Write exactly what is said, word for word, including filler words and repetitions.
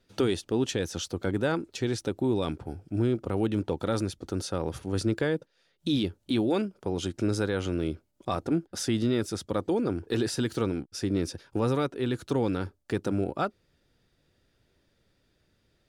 То есть получается, что когда через такую лампу мы проводим ток, разность потенциалов возникает, и ион, положительно заряженный атом, соединяется с протоном, или с электроном соединяется, возврат электрона к этому атому,